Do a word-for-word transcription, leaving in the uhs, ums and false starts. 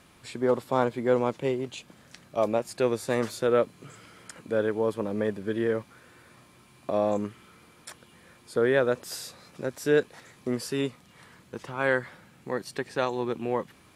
you should be able to find if you go to my page. Um, that's still the same setup that it was when I made the video. Um, so yeah, that's that's it. You can see the tire where it sticks out a little bit more